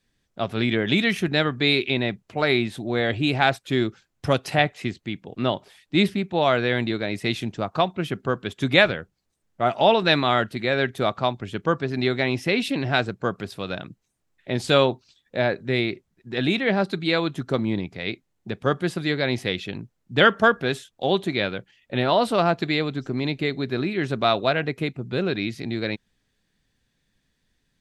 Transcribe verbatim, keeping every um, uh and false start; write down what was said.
of a leader. A leader should never be in a place where he has to protect his people. No, these people are there in the organization to accomplish a purpose together, right? All of them are together to accomplish a purpose, and the organization has a purpose for them. And so uh, they, the leader has to be able to communicate the purpose of the organization, their purpose all together, and they also have to be able to communicate with the leaders about what are the capabilities in the organization